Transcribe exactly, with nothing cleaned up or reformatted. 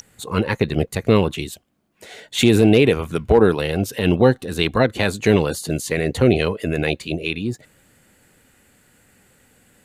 on academic technologies. She is a native of the Borderlands and worked as a broadcast journalist in San Antonio in the nineteen eighties